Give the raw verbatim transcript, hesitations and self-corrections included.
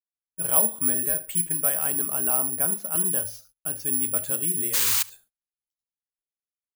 Rauchmelder piepen bei einem Alarm ganz anders, als wenn die Batterie leer ist.